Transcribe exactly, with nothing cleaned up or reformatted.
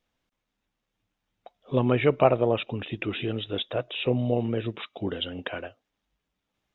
La major part de les constitucions d'estat són molt més obscures encara.